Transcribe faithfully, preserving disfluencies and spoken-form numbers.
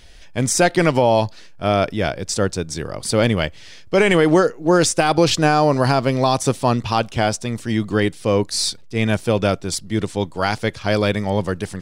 And second of all, uh, yeah, it starts at zero. So anyway, but anyway, we're we're established now, and we're having lots of fun podcasting for you great folks. Dana filled out this beautiful graphic highlighting all of our different